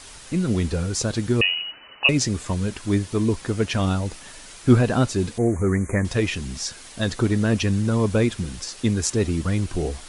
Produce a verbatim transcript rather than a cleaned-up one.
In the window sat a girl, gazing from it with the look of a child who had uttered all her incantations, and could imagine no abatement in the steady rainpour.